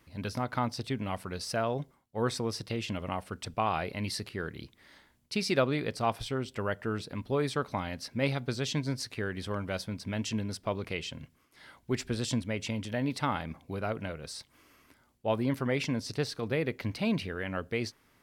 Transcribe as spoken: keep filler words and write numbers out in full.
and does not constitute an offer to sell or a solicitation of an offer to buy any security. T C W, its officers, directors, employees, or clients may have positions in securities or investments mentioned in this publication, which positions may change at any time without notice. While the information and statistical data contained herein are based